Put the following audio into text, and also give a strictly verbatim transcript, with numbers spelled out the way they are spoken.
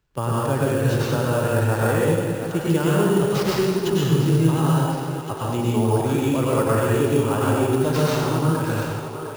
बात का डर सताता रहा है कि क्या अपने कुछ महीने बाद अपनी नौकरी और पढ़ाई के भारी का सामना कर